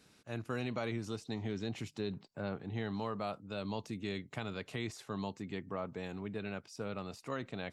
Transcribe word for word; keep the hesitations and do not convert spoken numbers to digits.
And for anybody who's listening who's interested uh, in hearing more about the multi-gig, kind of the case for multi-gig broadband, we did an episode on the Story Connect